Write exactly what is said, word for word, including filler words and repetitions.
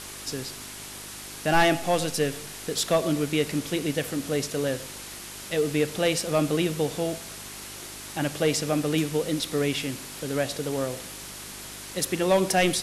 then I am positive that Scotland would be a completely different place to live. It would be a place of unbelievable hope and a place of unbelievable inspiration for the rest of the world. It's been a long time